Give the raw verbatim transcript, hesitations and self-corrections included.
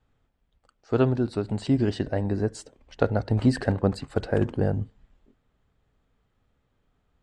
Fördermittel sollten zielgerichtet eingesetzt, statt nach dem Gießkannenprinzip verteilt werden.